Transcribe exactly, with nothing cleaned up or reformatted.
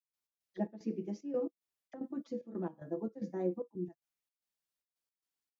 La precipitació tant pot ser formada de gotes d'aigua com de calç.